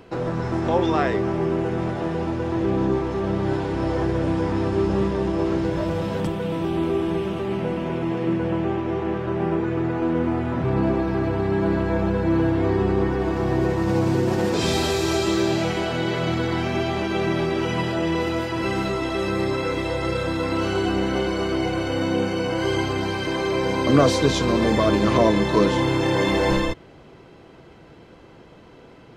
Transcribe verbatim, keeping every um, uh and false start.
Olay. I'm not snitching on nobody in Harlem, cause